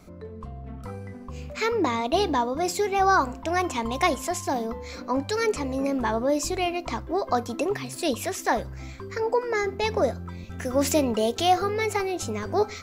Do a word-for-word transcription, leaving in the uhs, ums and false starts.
한 마을에 마법의 수레와 엉뚱한 자매가 있었어요. 엉뚱한 자매는 마법의 수레를 타고 어디든 갈 수 있었어요. 한 곳만 빼고요. 그곳은 네 개의 험한 산을 지나고